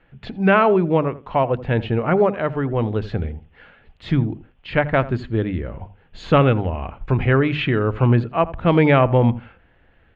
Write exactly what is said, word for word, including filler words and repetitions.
Now we want to call attention. I want everyone listening to check out this video, Son-in-Law, from Harry Shearer, from his upcoming album,